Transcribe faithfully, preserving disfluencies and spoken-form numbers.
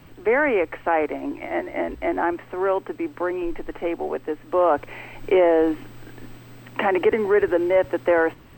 very exciting, and, and, and I'm thrilled to be bringing to the table with this book, is kind of getting rid of the myth that there are